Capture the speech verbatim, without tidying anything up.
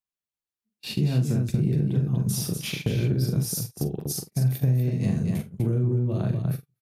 She has appeared on such shows as Sports Cafe and Pro Life.